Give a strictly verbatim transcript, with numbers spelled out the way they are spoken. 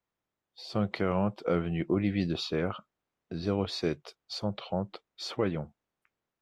cent quarante avenue Olivier de Serres, zéro sept, cent trente Soyons